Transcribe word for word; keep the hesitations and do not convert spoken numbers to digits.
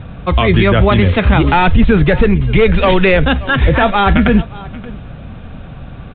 Okay, we have one Instagram. The artist is getting gigs out there. It's have artists in